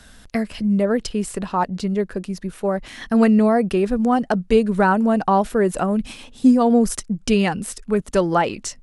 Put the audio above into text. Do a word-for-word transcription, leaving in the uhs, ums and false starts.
Eric had never tasted hot ginger cookies before, and when Nora gave him one, a big round one all for his own, he almost danced with delight.